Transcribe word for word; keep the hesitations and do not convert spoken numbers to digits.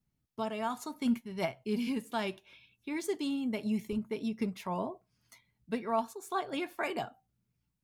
But I also think that it is like, here's a being that you think that you control, but you're also slightly afraid of.